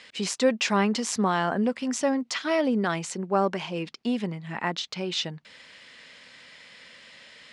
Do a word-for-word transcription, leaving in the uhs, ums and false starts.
She stood trying to smile and looking so entirely nice and well-behaved even in her agitation.